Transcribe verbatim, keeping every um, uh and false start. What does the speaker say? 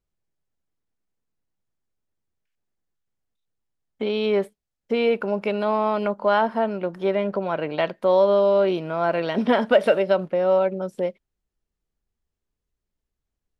Sí, es, sí, como que no, no cuajan, lo quieren como arreglar todo y no arreglan nada, pues lo dejan peor, no sé.